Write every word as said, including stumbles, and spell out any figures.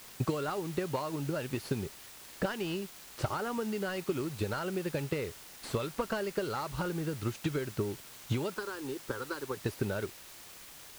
ఇంకోలా ఉంటే బాగుండు అనిపిస్తుంది. కానీ చాలామంది నాయకులు జనాల మీద కంటే స్వల్పకాలిక లాభాల మీద దృష్టి పెడుతూ యువతరాన్ని పెడదారి పట్టిస్తున్నారు.